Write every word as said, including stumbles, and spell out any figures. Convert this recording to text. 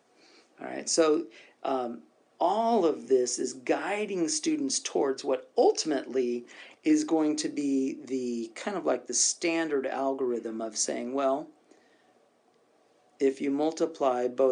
All right, so um, all of this is guiding students towards what ultimately is going to be the kind of like the standard algorithm of saying, well, if you multiply both